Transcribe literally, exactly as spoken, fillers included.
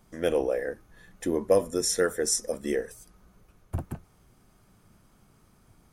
middle layer to above the surface of the Earth.